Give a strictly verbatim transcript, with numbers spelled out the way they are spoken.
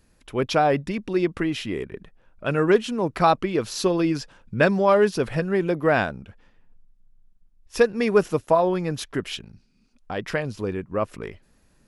which I deeply appreciated. An original copy of Sully's Memoirs of Henry Legrand, sent me with the following inscription. I translate it roughly.